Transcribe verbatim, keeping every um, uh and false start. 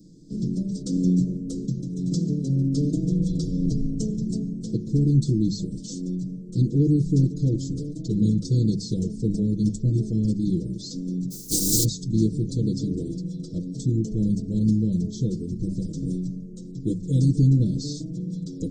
According to research, in order for a culture to maintain itself for more than twenty-five years, there must be a fertility rate of two point one one children per family. With anything less,